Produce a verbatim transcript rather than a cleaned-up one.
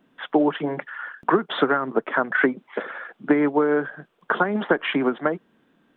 sporting groups around the country, there were claims that she was making